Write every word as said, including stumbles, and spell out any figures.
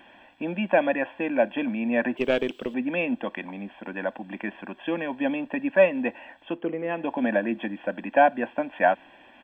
invita Maria Stella Gelmini a ritirare il provvedimento, che il Ministro della Pubblica Istruzione ovviamente difende, sottolineando come la legge di stabilità abbia stanziato